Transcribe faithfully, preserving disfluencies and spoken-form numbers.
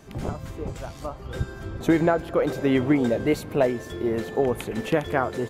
How sick that bus is. So we've now just got into the arena. This place is awesome. Check out this